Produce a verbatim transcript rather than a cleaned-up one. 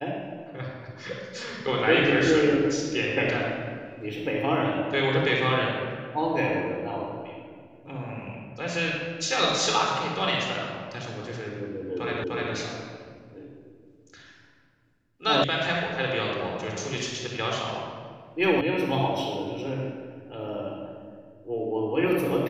给我来一盆水，点一盏。你是北方人对，我是北方人。？OK OK，那我懂你了。嗯，但是吃了吃辣是可以锻炼出来的嘛，但是我就是对对对锻炼的锻炼的少。对对对。对，那你一般开火开的比较多，就是出去吃吃的比较少。因为我没有什么好吃的，就是呃，我我我有怎么